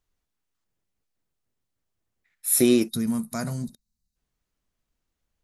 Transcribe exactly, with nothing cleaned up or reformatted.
Sí, estuvimos en paro un